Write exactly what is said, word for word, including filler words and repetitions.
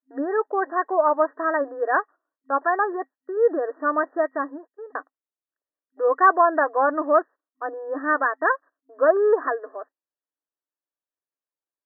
मेरो कोठाको अवस्थालाई लिएर तपाईलाई यति धेरै समस्या चाहिँ किन? ढोका बन्द गर्नुहोस् अनि यहाँबाट गइहाल्नुहोस्।